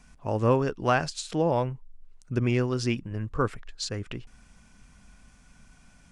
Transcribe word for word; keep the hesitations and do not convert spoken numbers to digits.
Although it lasts long, the meal is eaten in perfect safety.